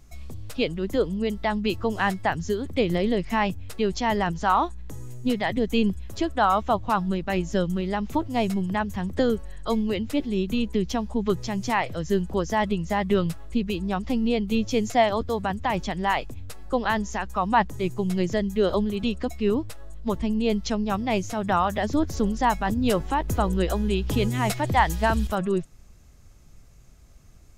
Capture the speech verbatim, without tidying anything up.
Hiện đối tượng Nguyên đang bị công an tạm giữ để lấy lời khai, điều tra làm rõ. Như đã đưa tin, trước đó vào khoảng mười bảy giờ mười lăm phút ngày mùng năm tháng tư, ông Nguyễn Viết Lý đi từ trong khu vực trang trại ở rừng của gia đình ra đường thì bị nhóm thanh niên đi trên xe ô tô bán tải chặn lại. Công an xã có mặt để cùng người dân đưa ông Lý đi cấp cứu. Một thanh niên trong nhóm này sau đó đã rút súng ra bắn nhiều phát vào người ông Lý khiến hai phát đạn găm vào đùi